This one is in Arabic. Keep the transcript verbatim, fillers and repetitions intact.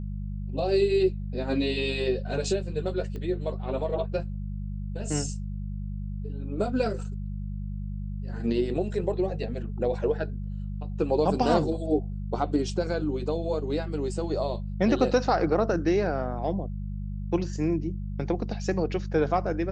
والله يعني انا شايف ان المبلغ كبير مر... على مره واحده. مم. بس المبلغ يعني ممكن برضو الواحد يعمله لو الواحد حط الموضوع في طبعا. دماغه وحب يشتغل ويدور ويعمل ويسوي اه انت كنت هي تدفع ايجارات قد ايه يا عمر طول السنين دي؟ انت ممكن تحسبها وتشوف انت دفعت قد ايه.